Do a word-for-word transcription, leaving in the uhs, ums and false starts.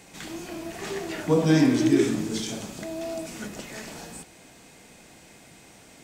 What name is given to this child?